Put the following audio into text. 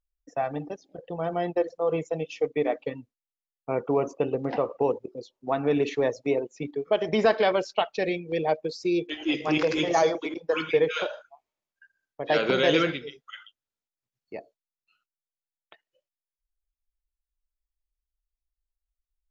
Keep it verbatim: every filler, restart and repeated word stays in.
examine this, but to my mind, there is no reason it should be reckoned uh, towards the limit of both, because one will issue S B L C too. But these are clever structuring. We'll have to see. One can say, are you meeting the spirit? But yeah, I think relevant is, yeah.